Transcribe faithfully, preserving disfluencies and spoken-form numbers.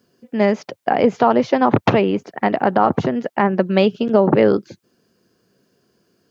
witnessed the installation of priests and adoptions and the making of wills.